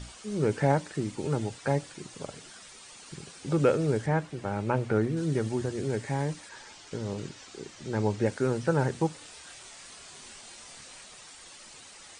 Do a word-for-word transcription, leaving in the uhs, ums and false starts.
Người khác thì cũng là một cách, gọi giúp đỡ người khác và mang tới niềm vui cho những người khác, ờ, là một việc rất là hạnh phúc.